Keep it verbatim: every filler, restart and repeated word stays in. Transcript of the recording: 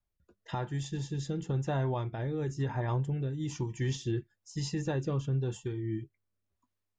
塔菊石是生存在晚白垩纪海洋中的一属菊石，栖息在较深的水域。